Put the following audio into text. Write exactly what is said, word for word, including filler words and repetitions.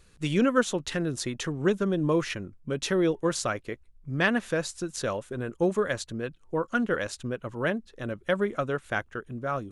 The universal tendency to rhythm and motion, material or psychic, manifests itself in an overestimate or underestimate of rent and of every other factor in value.